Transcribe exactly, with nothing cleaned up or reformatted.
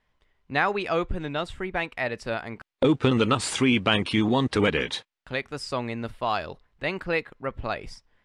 Now we open the N U S three Bank editor and open the N U S three Bank you want to edit. Click the song in the file, then click Replace.